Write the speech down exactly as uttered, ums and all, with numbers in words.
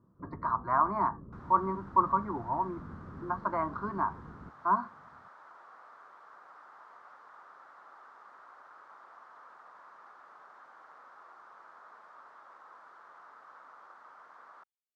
มันจะกลับแล้วเนี่ยคนยังคนเขาอยู่เขามีนักแสดงขึ้นอ่ะฮะ